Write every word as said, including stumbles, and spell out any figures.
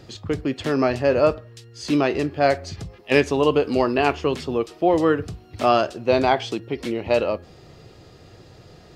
Just quickly turn my head up, see my impact, and it's a little bit more natural to look forward uh, than actually picking your head up.